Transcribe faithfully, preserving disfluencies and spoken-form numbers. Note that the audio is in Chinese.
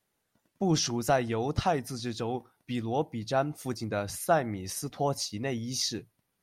部署在犹太自治州比罗比詹附近的塞米斯托奇内伊市。